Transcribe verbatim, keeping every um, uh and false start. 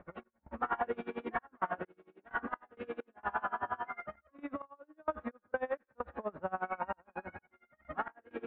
Marina, Marina, Marina, ti voglio al più presto sposare. Marina,